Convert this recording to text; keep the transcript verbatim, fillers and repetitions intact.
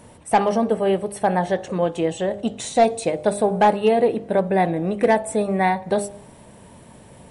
Samorządu województwa na rzecz młodzieży. I trzecie to są bariery i problemy migracyjne,